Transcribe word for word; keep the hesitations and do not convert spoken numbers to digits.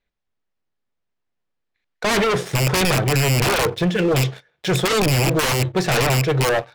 刚才这个浮亏嘛，就是没有真正落实。之所以你如果你不想让这个